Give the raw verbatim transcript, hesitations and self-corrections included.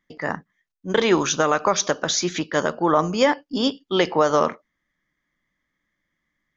rius de la costa pacífica de Colòmbia i l'Equador.